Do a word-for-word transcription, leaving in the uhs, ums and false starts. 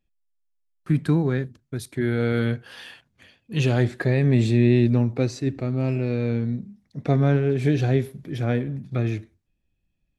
Plutôt, ouais, parce que euh, j'arrive quand même et j'ai dans le passé pas mal, euh, pas mal, je- j'arrive, j'arrive, bah, je-